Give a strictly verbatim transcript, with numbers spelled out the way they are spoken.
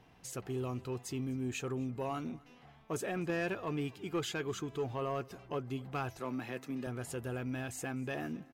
Visszapillantó című műsorunkban az ember, amíg igazságos úton halad, addig bátran mehet minden veszedelemmel szemben.